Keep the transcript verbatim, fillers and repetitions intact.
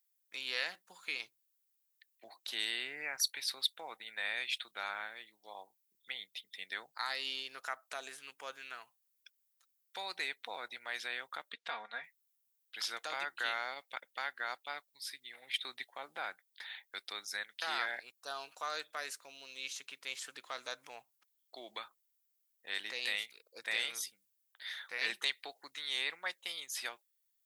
E é? Por quê? Porque as pessoas podem, né, estudar igualmente, entendeu? Aí no capitalismo não pode, não. Poder, pode, mas aí é o capital, né? Precisa capital pagar, pa pagar para conseguir um estudo de qualidade. Eu tô dizendo que tá, é... Então, qual é o país comunista que tem estudo de qualidade bom? Cuba. Ele tem, tem, tem, tem sim. Tem? Ele tem pouco dinheiro, mas tem esse